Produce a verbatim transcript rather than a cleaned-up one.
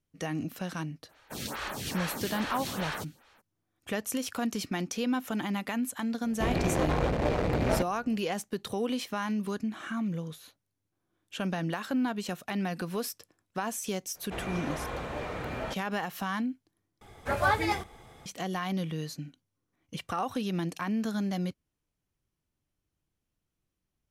Gedanken verrannt. Ich musste dann auch lachen. Plötzlich konnte ich mein Thema von einer ganz anderen Seite sehen. Sorgen, die erst bedrohlich waren, wurden harmlos. Schon beim Lachen habe ich auf einmal gewusst, was jetzt zu tun ist. Ich habe erfahren, ich kann nicht alleine lösen. Ich brauche jemand anderen, der mit